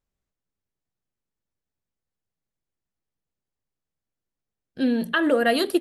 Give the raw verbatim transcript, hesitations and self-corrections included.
Mm, allora, io ti